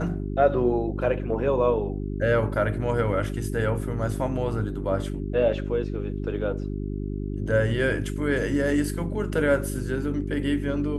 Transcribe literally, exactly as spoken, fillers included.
Ah, do cara que morreu lá, o... É, o cara que morreu. Eu acho que esse daí é o filme mais famoso ali do Batman. É, acho que foi esse que eu vi, tô ligado. E daí, é, tipo, e é isso que eu curto, tá ligado? Esses dias eu me peguei vendo